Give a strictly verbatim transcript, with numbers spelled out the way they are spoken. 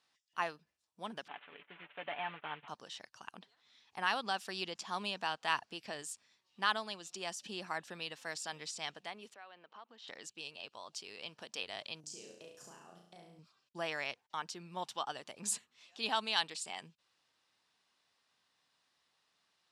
I one of the press releases is for the Amazon Publisher Cloud. And I would love for you to tell me about that, because not only was D S P hard for me to first understand, but then you throw in the publishers being able to input data into a cloud and layer it onto multiple other things. Can you help me understand?